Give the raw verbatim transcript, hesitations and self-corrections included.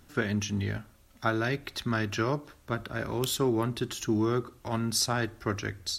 engineer. I liked my job, but I also wanted to work on side projects.